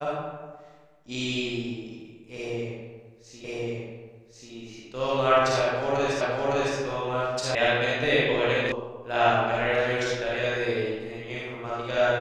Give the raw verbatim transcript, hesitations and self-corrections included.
y eh, si, eh, si, si todo marcha acordes, acordes, todo marcha realmente, por ejemplo, la carrera universitaria de ingeniería informática